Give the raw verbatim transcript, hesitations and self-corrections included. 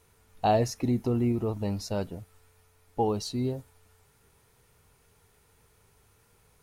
Ha escrito libros de ensayo, poesía.